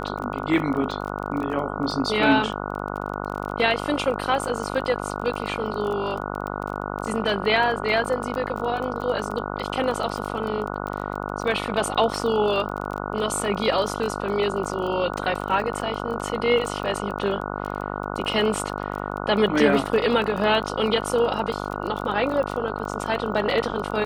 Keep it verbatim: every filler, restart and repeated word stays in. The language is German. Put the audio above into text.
gegeben wird. Finde ich auch ein bisschen strange. Ja, ja, ich finde schon krass, also es wird jetzt wirklich schon so, sie sind da sehr, sehr sensibel geworden. So. Also ich kenne das auch so von, zum Beispiel, was auch so Nostalgie auslöst, bei mir sind so drei Fragezeichen-C Ds. Ich weiß nicht, ob du die kennst. Damit, oh, die ja. habe ich früher immer gehört. Und jetzt so habe ich nochmal reingehört vor einer kurzen Zeit und bei den älteren Folgen